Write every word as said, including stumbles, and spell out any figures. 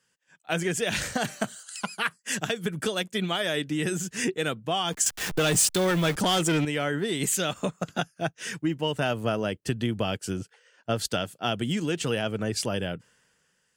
I was going to say, I've been collecting my ideas in a box that I store in my closet in the R V. So we both have uh, like to-do boxes of stuff. Uh, but you literally have a nice slide out.